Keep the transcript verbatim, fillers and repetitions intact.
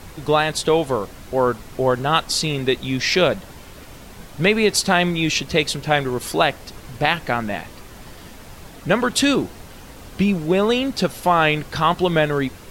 glanced over or or not seen that you should. Maybe it's time you should take some time to reflect back on that. Number two, be willing to find complementary